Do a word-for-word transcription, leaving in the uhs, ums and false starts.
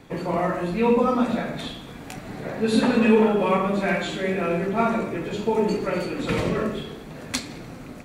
As far as the Obama tax. This is the new Obama tax straight out of your pocket. They're just quoting the president's own words.